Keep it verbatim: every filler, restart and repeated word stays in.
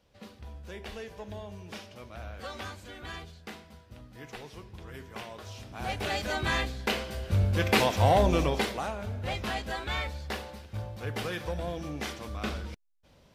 They played the Monster Mash. The Monster Mash. It was a graveyard smash. They played the mash. It caught on in a flash. They played the mash. They played the Monster Mash.